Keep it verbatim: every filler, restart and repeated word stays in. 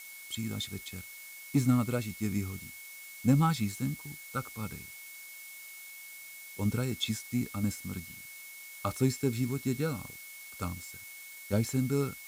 Přijď až večer, i z nádraží tě vyhodí. Nemáš jízdenku, tak padej. Ondra je čistý a nesmrdí. A co jste v životě dělal? Ptám se. Já jsem byl